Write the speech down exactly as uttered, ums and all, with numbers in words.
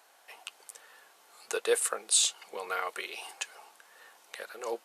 The difference will now be to get an open